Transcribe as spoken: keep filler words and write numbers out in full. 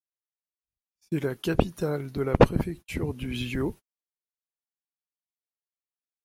C'est la capitale de la préfecture du Ziu.